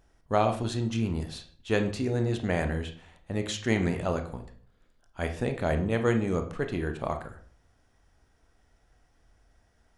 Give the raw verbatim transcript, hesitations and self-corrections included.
Ralph was ingenious, genteel in his manners, and extremely eloquent. I think I never knew a prettier talker.